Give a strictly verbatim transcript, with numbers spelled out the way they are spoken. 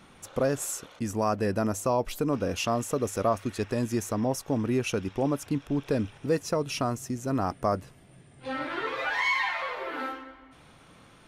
Press iz vlade je danas saopšteno da je šansa da se rastuće tenzije sa Moskvom riješe diplomatskim putem veća od šansi za napad.